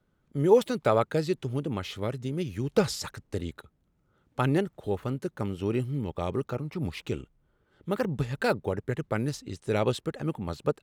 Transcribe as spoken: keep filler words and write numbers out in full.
مےٚ اوس نہٕ توقع ز تہنٛد مشورٕ دیہ مےٚ یوتاہ سخت طریقہٕ۔ پننین خوفن تہٕ کمزورین ہنٛد مقابلہٕ کرن چھ مشکل، مگر بہٕ ہیکا گۄڈٕ پیٹھٕ پننس اضطرابس پیٹھ امیک مثبت